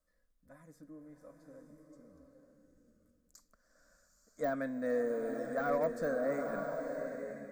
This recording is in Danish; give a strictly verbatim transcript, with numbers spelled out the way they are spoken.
Hvad er det så, du er mest optaget af lige for tiden? Jamen, øh, jeg er jo optaget af, at